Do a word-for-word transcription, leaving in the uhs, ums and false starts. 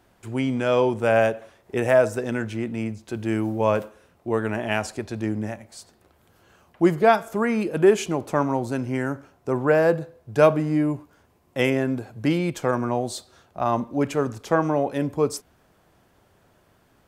We know that it has the energy it needs to do what we're going to ask it to do next. We've got three additional terminals in here, the red, W, and B terminals, um, which are the terminal inputs.